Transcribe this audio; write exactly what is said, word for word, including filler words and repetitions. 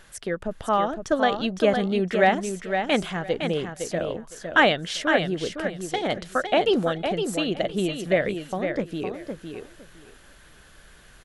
Your papa, papa to let you get, a, new get a new dress and have it and made, have it so. made so. I am sure I am he would sure consent, he would for anyone for can anyone see that he is very, very fond, of, you. fond of you.